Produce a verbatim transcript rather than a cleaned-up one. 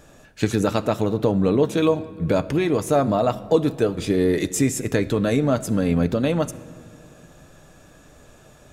אני חושב שזו אחת ההחלטות האומללות שלו. באפריל הוא עשה מהלך עוד יותר שהציס את העיתונאים העצמאיים. העיתונאים העצמאיים